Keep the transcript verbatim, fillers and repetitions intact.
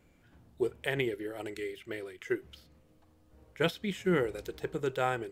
with any of your unengaged melee troops. Just be sure that the tip of the diamond